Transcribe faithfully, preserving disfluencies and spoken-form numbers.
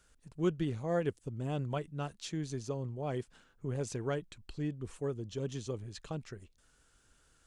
It would be hard if the man might not choose his own wife, who has a right to plead before the judges of his country.